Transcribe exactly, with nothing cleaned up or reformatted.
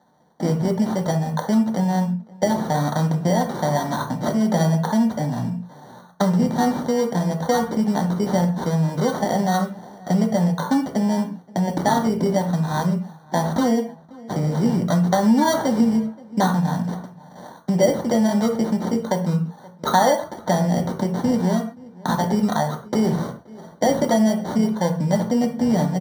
Gebe die für deine KundInnen besser und wertvoller machen für deine KundInnen. Und wie kannst du deine kreativen Aktivationen so verändern, damit deine KundInnen eine klare Idee davon haben, was du für sie, und zwar nur für sie, machen kannst. Und welche deiner möglichen Zielgruppen braucht deine Expertise, aber eben auch dich. Welche deiner Zielgruppen möchte mit dir,